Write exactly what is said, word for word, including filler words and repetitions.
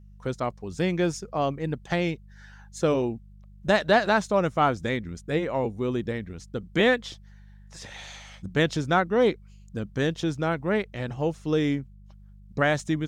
Kristaps Porzingis um, in the paint. So that that that starting five is dangerous. They are really dangerous. The bench, the bench is not great. The bench is not great, and hopefully Brad Stevens